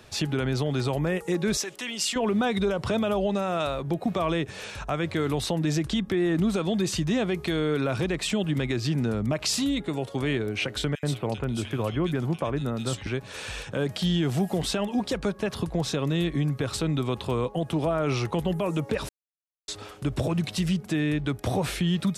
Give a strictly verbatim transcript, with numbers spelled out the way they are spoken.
Cible de la maison désormais et de cette émission, le Mag de l'après-midi. Alors on a beaucoup parlé avec l'ensemble des équipes et nous avons décidé avec la rédaction du magazine Maxi, que vous retrouvez chaque semaine sur l'antenne de Sud Radio, eh bien de vous parler d'un, d'un sujet qui vous concerne ou qui a peut-être concerné une personne de votre entourage. Quand on parle de performance, de productivité, de profit, toutes